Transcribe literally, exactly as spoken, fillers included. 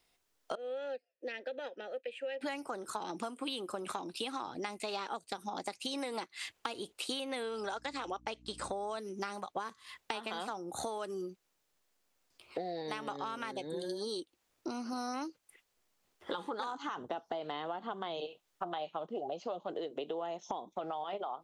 เออนางก็บอกมาเออไปช่วยเพื่อนขนของเพื่อนผู้หญิงขนของที่หอนางจะย้ายออกจากหอจากที่นึงอ่ะไปอีกที่นึงแล้วก็ถามว่าไปกี่คนนางบอกว่าไปกันสองคนนางบอกอ้อมาแบบนี้อือฮึแล้วคุณอ้อถามกลับไปไหมว่าทำไมทำไมเขาถึงไม่ชวนคนอื่นไปด้วยของเขาน้อยเหรอ